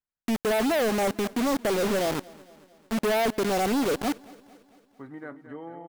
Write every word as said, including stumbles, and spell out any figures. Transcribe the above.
Si te hablo de más íntimos, tal vez eran, yo al tener amigos, ¿no? Pues mira, yo